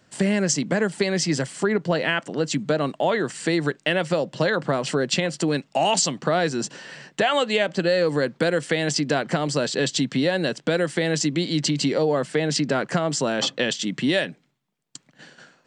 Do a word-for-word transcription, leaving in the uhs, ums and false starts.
Fantasy. Better Fantasy is a free-to-play app that lets you bet on all your favorite N F L player props for a chance to win awesome prizes. Download the app today over at better fantasy dot com slash S G P N. That's Better Fantasy, B E T T O R fantasy dot com slash S G P N.